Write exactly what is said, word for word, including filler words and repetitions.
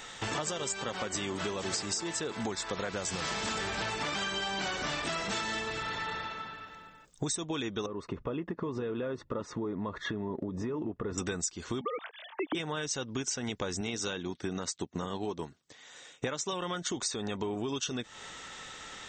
А зараз пра падзеі ў Беларусі і свеце больш падрабязна. Усё болей беларускіх палітыкаў заяўляюць пра свой магчымы ўдзел у прэзідэнцкіх выбарах, якія маюць адбыцца не пазней за люты наступнага году. Ярослав Романчук сёння быў вылучаны